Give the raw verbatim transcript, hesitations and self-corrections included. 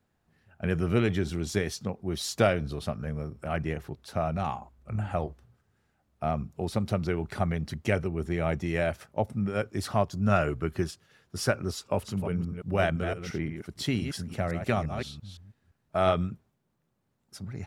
And if the villagers resist, not with stones or something, the I D F will turn up and help. Um, or sometimes they will come in together with the I D F. Often it's hard to know because the settlers often wear military fatigues and carry guns. Um, somebody